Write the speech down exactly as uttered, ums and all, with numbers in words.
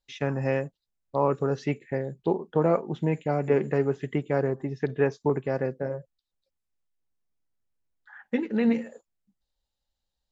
Christian है और थोड़ा सिख है, तो थोड़ा उसमें क्या डाइवर्सिटी क्या रहती है, जैसे ड्रेस कोड क्या रहता है? नहीं नहीं नहीं